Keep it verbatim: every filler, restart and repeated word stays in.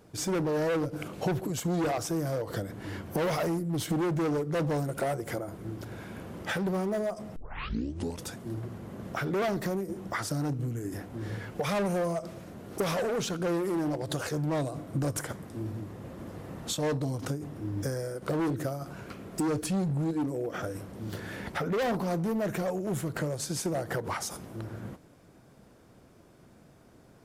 sida magaalada hubku isugu yaacsan yahay oo kale waa wax ay mas'uuliyadeeda dad badan qaadi karaan xildhibaanada doortay xildhibaankani xasaanad buu leeyahay waxaa la rabaa waxa uu shaqeeyo inay noqoto khidmada dadka soo doortay ee qabiilka iyo tii guud inuu waxay xildhibaanku haddii markaa uu u fakaro si sidaa ka baxsan